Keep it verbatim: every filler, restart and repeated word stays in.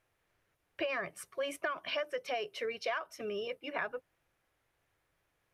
Parents, please don't hesitate to reach out to me if you have a